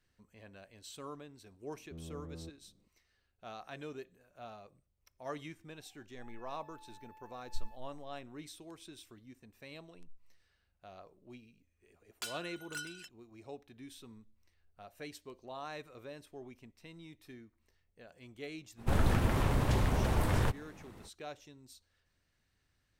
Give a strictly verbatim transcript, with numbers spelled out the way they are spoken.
and, uh, and sermons and worship services. Uh, I know that uh, our youth minister, Jeremy Roberts, is going to provide some online resources for youth and family. Uh, we, if we're unable to meet, we, we hope to do some uh, Facebook Live events where we continue to uh, engage the spiritual discussions